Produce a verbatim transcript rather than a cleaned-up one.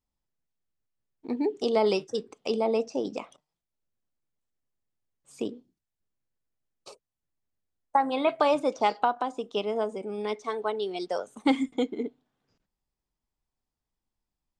Ujú, y la lechita y la leche y ya. Sí. También le puedes echar papas si quieres hacer una changua nivel dos.